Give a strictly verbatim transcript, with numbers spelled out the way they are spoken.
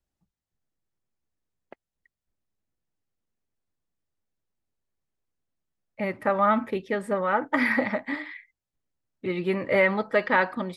E, tamam peki o zaman. Bir gün e, mutlaka konuşalım.